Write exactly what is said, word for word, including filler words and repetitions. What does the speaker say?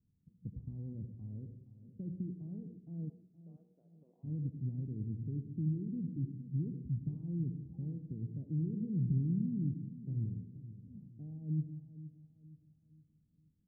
the power of art. Like the art of all of its writers is they've created a rich body of characters that live and breathe for me. And